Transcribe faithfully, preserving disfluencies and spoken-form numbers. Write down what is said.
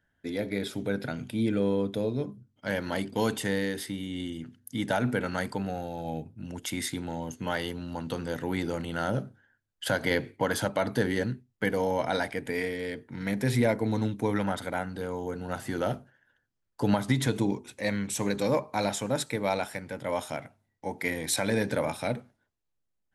Diría que es súper tranquilo todo. Eh, hay coches y, y tal, pero no hay como muchísimos, no hay un montón de ruido ni nada. O sea que por esa parte bien, pero a la que te metes ya como en un pueblo más grande o en una ciudad, como has dicho tú, em, sobre todo a las horas que va la gente a trabajar o que sale de trabajar.